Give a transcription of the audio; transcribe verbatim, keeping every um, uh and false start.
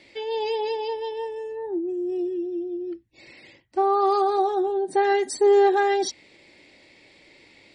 当再次喊